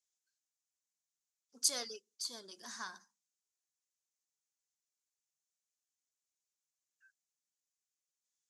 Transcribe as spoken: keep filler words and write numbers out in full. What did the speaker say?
चले चलेगा, हाँ।